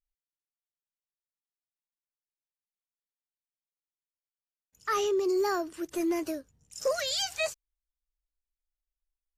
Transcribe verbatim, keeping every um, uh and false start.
I am in love with another. Who is this?